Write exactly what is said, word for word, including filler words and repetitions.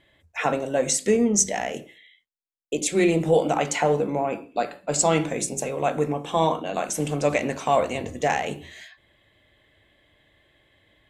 having a low spoons day, it's really important that I tell them, right, like I signpost and say, or like with my partner, like sometimes I'll get in the car at the end of the day